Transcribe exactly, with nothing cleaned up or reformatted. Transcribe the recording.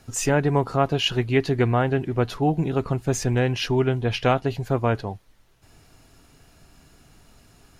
Sozialdemokratisch regierte Gemeinden übertrugen ihre konfessionellen Schulen der staatlichen Verwaltung.